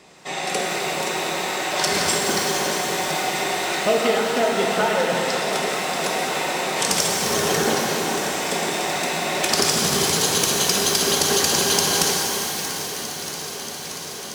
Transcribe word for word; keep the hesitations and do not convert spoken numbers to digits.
Okay, I'm starting to get tired.